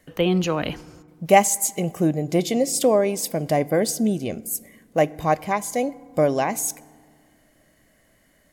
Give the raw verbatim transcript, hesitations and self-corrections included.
that they enjoy. Guests include Indigenous stories from diverse mediums like podcasting, burlesque,